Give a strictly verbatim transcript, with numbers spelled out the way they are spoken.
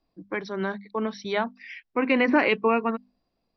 personas que conocía, porque en esa época cuando